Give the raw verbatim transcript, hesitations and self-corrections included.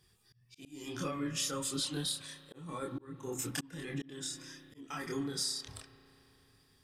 He encouraged selflessness and hard work over competitiveness and idleness.